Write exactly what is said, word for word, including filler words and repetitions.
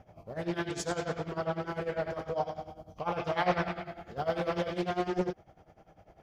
وإن نساءكم على النار لا تقوى. قال تعالى: يا أيها الذين آمنوا